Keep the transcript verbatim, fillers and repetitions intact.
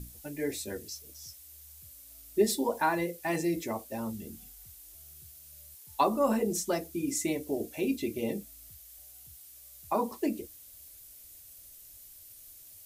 under Services. This will add it as a drop-down menu. I'll go ahead and select the sample page again. I'll click it.